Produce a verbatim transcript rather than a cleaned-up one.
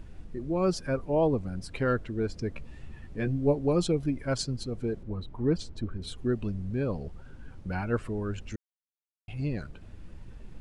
It was, at all events, characteristic, and what was of the essence of it was grist to his scribbling mill, matter for his hand.